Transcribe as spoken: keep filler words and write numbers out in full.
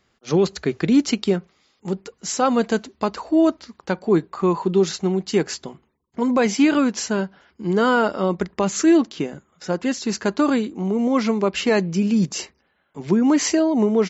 жесткой критики. Вот сам этот подход такой к художественному тексту, он базируется на предпосылке, в соответствии с которой мы можем вообще отделить вымысел, мы можем